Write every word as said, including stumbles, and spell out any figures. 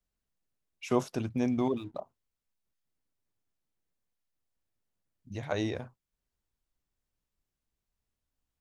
شفت الاتنين دول؟ دي حقيقة.